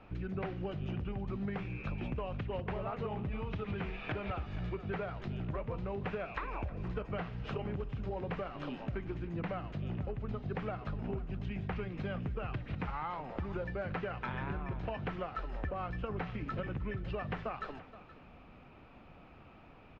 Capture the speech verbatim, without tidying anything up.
You know what you do to me. Starts off, well, I don't usually. Then I whip it out, rubber no doubt. Step out, show me what you all about. Fingers in your mouth, open up your blouse, pull your G-string down south. Ow, blew that back out in the parking lot by a Cherokee and a green drop top.